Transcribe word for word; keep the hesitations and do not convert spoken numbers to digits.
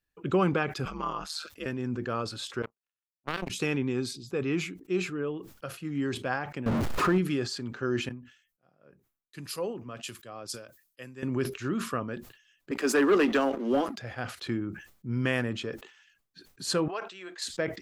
Going back to Hamas and in the Gaza Strip, my understanding is, is that Israel, a few years back in a previous incursion, uh, controlled much of Gaza and then withdrew from it because they really don't want to have to manage it. So what do you expect